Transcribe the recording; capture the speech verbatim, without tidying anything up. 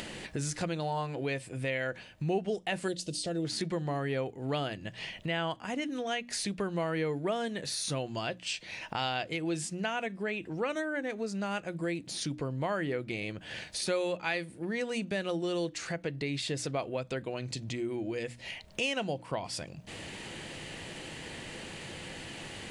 This is coming along with their mobile efforts that started with Super Mario Run. Now, I didn't like Super Mario Run so much. Uh, it was not a great runner, and it was not a great Super Mario game. So I've really been a little trepidatious about what they're going to do with Animal Crossing.